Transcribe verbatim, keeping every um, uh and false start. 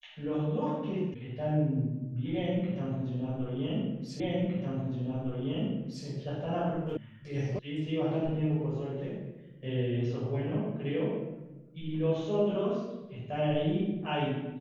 Los dos que están bien, que están funcionando bien, bien, que están funcionando bien, sí. Ya están aprobados. Y después, Sí, sí, bastante tiempo por suerte. Eh, eso es bueno, creo. Y los otros están ahí, hay